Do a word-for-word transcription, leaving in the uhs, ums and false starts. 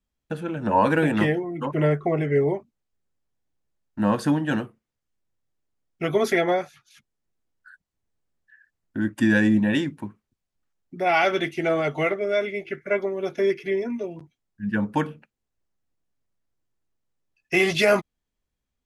Cazuelas, no, creo que ¿Por qué? no. No, Una vez como le pegó. no, según yo no. ¿Pero cómo se llama? Es que adivinarí, pues. Ah, pero es que no me acuerdo de alguien que espera como lo estáis describiendo. Jean Paul. El Jean